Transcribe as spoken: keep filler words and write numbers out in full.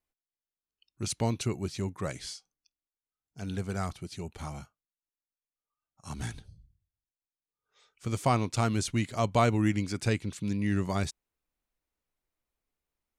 Respond to it with your grace and live it out with your power. Amen. For the final time this week, our Bible readings are taken from the New Revised